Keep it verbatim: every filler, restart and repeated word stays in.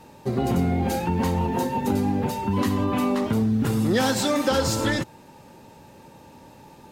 Μια ζούντας σπίτι